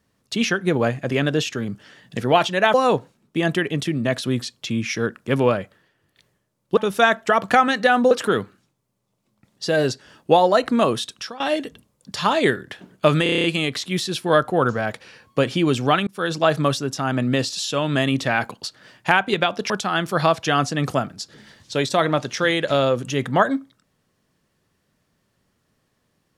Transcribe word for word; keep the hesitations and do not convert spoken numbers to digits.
t-shirt giveaway at the end of this stream. And if you're watching it out below, be entered into next week's t-shirt giveaway. Flip of the fact, drop a comment down below. Crew says, while like most, tried, tired of making excuses for our quarterback, but he was running for his life most of the time and missed so many tackles. Happy about the time for Huff, Johnson, and Clemens. So he's talking about the trade of Jacob Martin.